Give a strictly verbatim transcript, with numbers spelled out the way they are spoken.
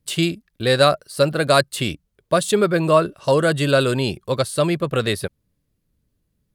సాంత్రగాఛీ లేదా సంత్రగాచ్చి పశ్చిమ బెంగాల్, హౌరా జిల్లాలోని ఒక సమీప ప్రదేశం.